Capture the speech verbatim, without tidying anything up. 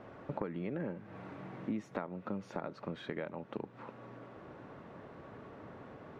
a colina e estavam cansados quando chegaram ao topo.